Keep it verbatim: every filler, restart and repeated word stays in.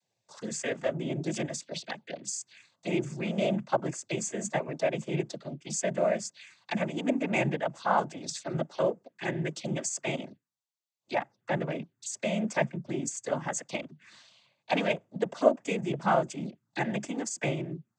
inclusive of the Indigenous perspectives. They've renamed public spaces that were dedicated to conquistadors and have even demanded apologies from the Pope and the King of Spain. Yeah, by the way, Spain technically still has a king. Anyway, the Pope gave the apology, and the King of Spain